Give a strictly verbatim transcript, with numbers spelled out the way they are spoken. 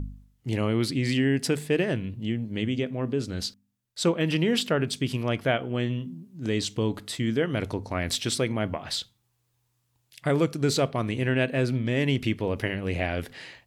you know, it was easier to fit in. You'd maybe get more business. So engineers started speaking like that when they spoke to their medical clients, just like my boss. I looked this up on the internet, as many people apparently have,